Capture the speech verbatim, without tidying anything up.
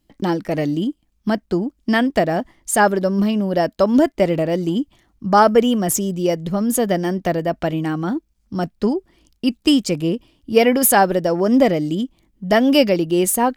ನಾಲ್ಕರಲ್ಲಿ ಮತ್ತು ನಂತರ ಸಾವಿರದ ಒಂಬೈನೂರ ತೊಂಬತ್ತೆರಡರಲ್ಲಿ ಬಾಬರಿ ಮಸೀದಿಯ ಧ್ವಂಸದ ನಂತರದ ಪರಿಣಾಮ ಮತ್ತು ಇತ್ತೀಚೆಗೆ ಎರಡು ಸಾವಿರದ ಒಂದರಲ್ಲಿ ದಂಗೆಗಳಿಗೆ ಸಾಕ್ಷಿಯಾದ